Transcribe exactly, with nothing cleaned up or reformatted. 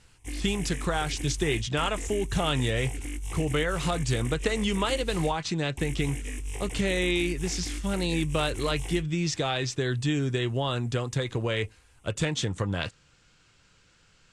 seemed to crash the stage. Not a full Kanye. Colbert hugged him, but then you might have been watching that thinking, okay, this is funny, but like give these guys their due. They won. Don't take away attention from that.